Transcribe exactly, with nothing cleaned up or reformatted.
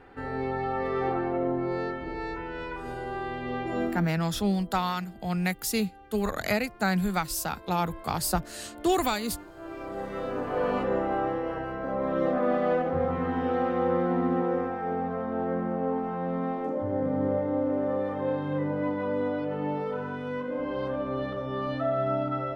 Menosuuntaan onneksi tur- erittäin hyvässä, laadukkaassa turvaist...